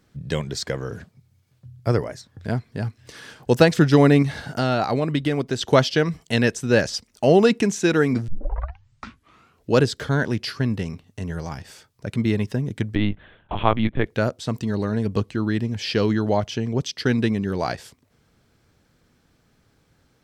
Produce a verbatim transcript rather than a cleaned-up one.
don't discover otherwise. Yeah, yeah. Well, thanks for joining. Uh, I want to begin with this question, and it's this. Only considering what is currently trending in your life. That can be anything. It could be a hobby you picked up, something you're learning, a book you're reading, a show you're watching. What's trending in your life?